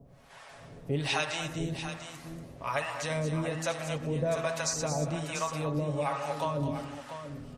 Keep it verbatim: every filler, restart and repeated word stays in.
في الحديث عن جارية بن قدامة السعدي رضي الله عنه قال: